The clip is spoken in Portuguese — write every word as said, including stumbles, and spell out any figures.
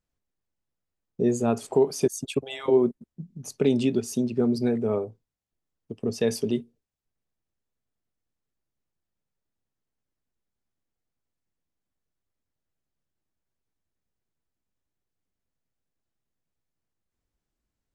Exato, ficou, você se sentiu meio desprendido, assim, digamos, né, do, do processo ali.